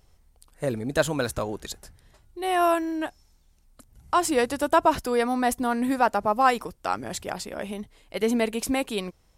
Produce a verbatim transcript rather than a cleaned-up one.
Helmi, mitä sun mielestä on uutiset? Ne on asioita, joita tapahtuu ja mun mielestä ne on hyvä tapa vaikuttaa myöskin asioihin. Et esimerkiksi mekin